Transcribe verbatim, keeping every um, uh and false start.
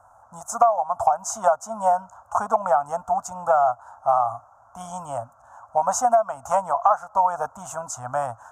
你知道我们团契啊，今年推动两年读经的啊、呃、第一年，我们现在每天有二十多位的弟兄姐妹